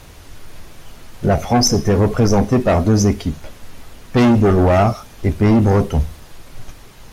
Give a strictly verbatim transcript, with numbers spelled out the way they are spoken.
La France était représentée par deux équipes, Pays de Loire et Pays breton.